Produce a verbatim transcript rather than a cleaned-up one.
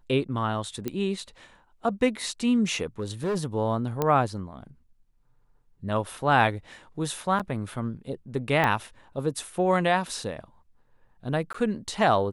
Eight miles to the east, a big steamship was visible on the horizon line. No flag was flapping from it the gaff of its fore and aft sail, and I couldn't tell